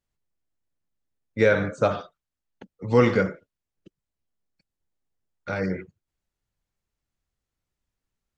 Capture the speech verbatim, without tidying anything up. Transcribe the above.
جامد صح. فولجا. ايوه.